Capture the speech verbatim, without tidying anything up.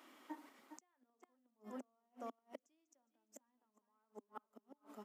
Cha nó cũng một tôi chỉ chọn tầm sai tầm mà một họ có